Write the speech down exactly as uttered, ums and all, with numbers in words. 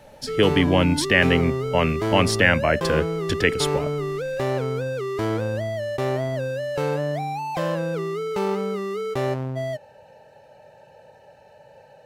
He'll be one standing on, on standby to, to take a spot.